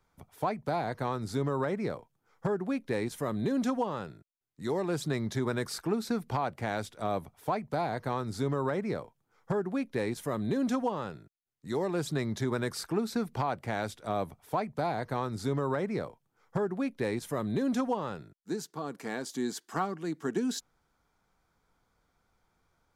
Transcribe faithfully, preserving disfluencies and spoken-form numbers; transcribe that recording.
Fight Back on Zoomer Radio. Heard weekdays from noon to one. You're listening to an exclusive podcast of Fight Back on Zoomer Radio. Heard weekdays from noon to one. You're listening to an exclusive podcast of Fight Back on Zoomer Radio. Heard weekdays from noon to one. This podcast is proudly produced